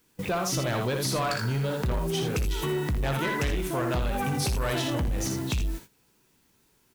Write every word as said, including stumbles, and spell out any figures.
us on our website, numa dot church. Now get ready for another inspirational message.